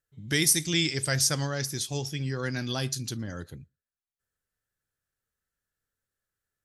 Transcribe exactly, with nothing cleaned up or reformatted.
Basically, if I summarize this whole thing, you're an enlightened American.